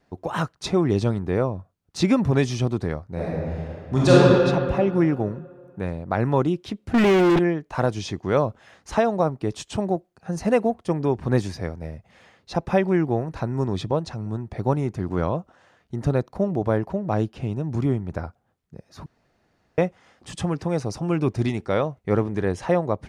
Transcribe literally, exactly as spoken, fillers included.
꽉 채울 예정인데요. 지금 보내주셔도 돼요. 네. 문자는 샵 팔구일공, 네, 말머리 키플리를 달아주시고요. 사연과 함께 추천곡 한 세네 곡 정도 보내주세요. 네. 샵 팔구일공, 단문 오십 원, 장문 백 원이 들고요. 인터넷 콩, 모바일 콩, 마이케이는 무료입니다. 네, 소... 추첨을 통해서 선물도 드리니까요. 여러분들의 사연과 플레이